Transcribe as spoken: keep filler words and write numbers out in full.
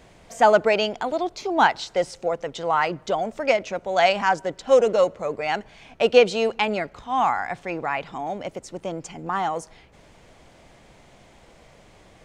Celebrating a little too much this fourth of July, don't forget triple A has the Tow to Go program. It gives you and your car a free ride home if it's within ten miles.